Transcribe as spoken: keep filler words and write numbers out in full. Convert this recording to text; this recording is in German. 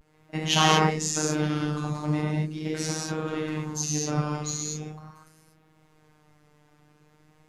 Entscheidend ist für mehrere Komponenten die exakte reproduzierbare Umgebung.